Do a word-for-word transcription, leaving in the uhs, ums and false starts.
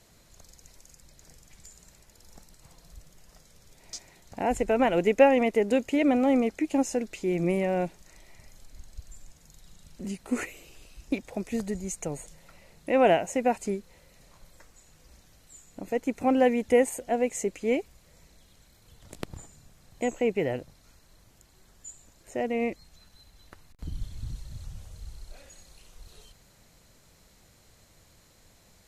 Ah, c'est pas mal. Au départ, il mettait deux pieds, maintenant il met plus qu'un seul pied. Mais euh, du coup, il prend plus de distance. Mais voilà, c'est parti. En fait, il prend de la vitesse avec ses pieds. Et après, il pédale. Salut!